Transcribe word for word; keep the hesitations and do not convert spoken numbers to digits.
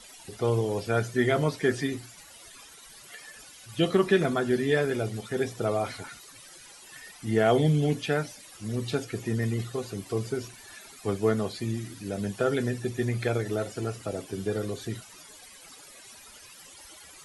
todo, o sea, digamos que sí. Yo creo que la mayoría de las mujeres trabaja y aún muchas, muchas que tienen hijos, entonces, pues bueno, sí, lamentablemente tienen que arreglárselas para atender a los hijos.